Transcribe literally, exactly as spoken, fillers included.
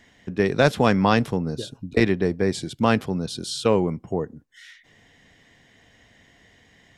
That's why mindfulness, yeah. day-to-day basis, mindfulness is so important.